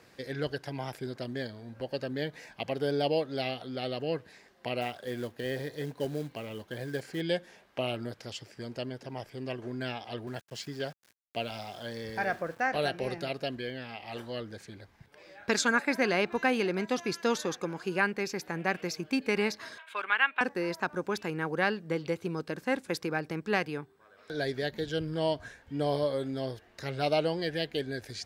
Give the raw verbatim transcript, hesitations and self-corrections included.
Es lo que estamos haciendo también, un poco también, aparte de la labor, la, la labor para eh, lo que es en común, para lo que es el desfile, para nuestra asociación también estamos haciendo alguna, algunas cosillas para, eh, para aportar, para también. aportar también a, algo al desfile. Personajes de la época y elementos vistosos como gigantes, estandartes y títeres formarán parte de esta propuesta inaugural del decimotercer Festival Templario. La idea que ellos nos, nos, nos trasladaron era que necesitaban